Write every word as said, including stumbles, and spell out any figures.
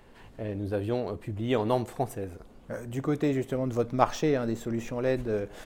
Et nous avions publié en normes françaises. Du côté justement de votre marché, hein, des solutions L E D,